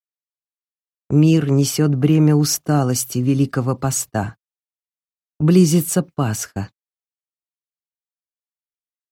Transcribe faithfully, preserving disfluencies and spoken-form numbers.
Мир несет бремя усталости Великого Поста. Близится Пасха.